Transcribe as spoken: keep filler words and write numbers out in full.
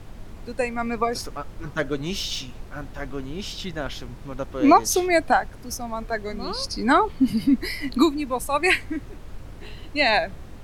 Tutaj mamy właśnie... To są antagoniści, antagoniści naszym, można powiedzieć. No w sumie tak, tu są antagoniści, no. no. Główni bossowie. Nie,